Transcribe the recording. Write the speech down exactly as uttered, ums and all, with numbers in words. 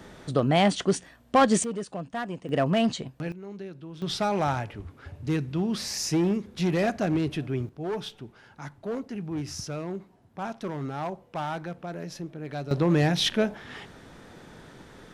Os domésticos pode ser descontado integralmente? Ele não deduz o salário, deduz sim diretamente do imposto a contribuição patronal paga para essa empregada doméstica.